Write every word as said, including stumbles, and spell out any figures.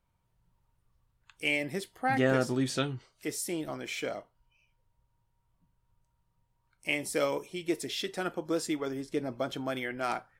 And his practice yeah, I believe so. is seen on the show. And so he gets a shit ton of publicity, whether he's getting a bunch of money or not.